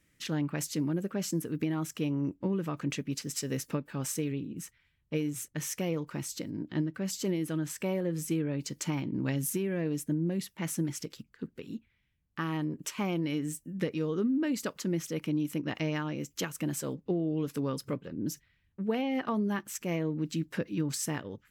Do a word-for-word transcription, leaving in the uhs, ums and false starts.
line question, one of the questions that we've been asking all of our contributors to this podcast series is a scale question. And the question is, on a scale of zero to ten, where zero is the most pessimistic you could be, and ten is that you're the most optimistic and you think that A I is just going to solve all of the world's problems, where on that scale would you put yourself?